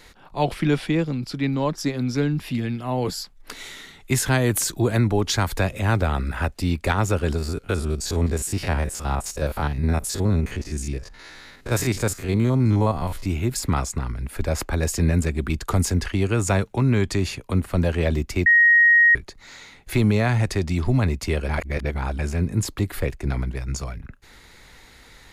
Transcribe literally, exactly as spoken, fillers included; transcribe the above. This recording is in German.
Auch viele Fähren zu den Nordseeinseln fielen aus. Israels U N-Botschafter Erdan hat die Gaza-Resolution des Sicherheitsrats der Vereinten Nationen kritisiert, dass sich das Gremium nur auf die Hilfsmaßnahmen für das Palästinensergebiet konzentriere, sei unnötig und von der Realität erfüllt. Vielmehr hätte die humanitäre Lage der Gazastreifen ins Blickfeld genommen werden sollen.